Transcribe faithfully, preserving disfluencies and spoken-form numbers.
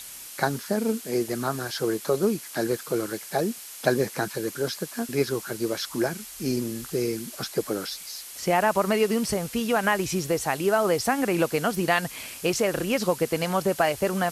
cáncer eh, de mama sobre todo, y tal vez colorectal, tal vez cáncer de próstata, riesgo cardiovascular y de osteoporosis. Se hará por medio de un sencillo análisis de saliva o de sangre y lo que nos dirán es el riesgo que tenemos de padecer una